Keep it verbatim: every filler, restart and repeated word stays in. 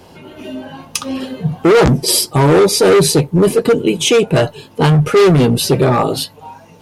Blunts are also significantly cheaper than premium cigars.